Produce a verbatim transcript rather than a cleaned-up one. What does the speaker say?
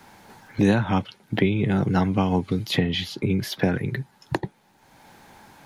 There have been a number of changes in spelling.